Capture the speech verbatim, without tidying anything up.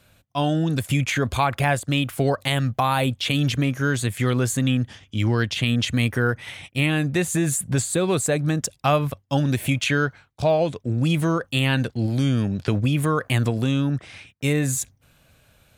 Own, the future of podcast made for and by changemakers. If you're listening, you are a changemaker. And this is the solo segment of Own the Future called Weaver and Loom. The Weaver and the Loom is